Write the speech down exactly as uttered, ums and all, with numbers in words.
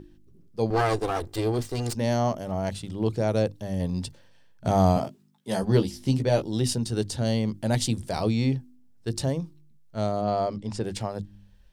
the way that I deal with things now, and I actually look at it and, uh, you know, really think about it, listen to the team, and actually value the team um, instead of trying to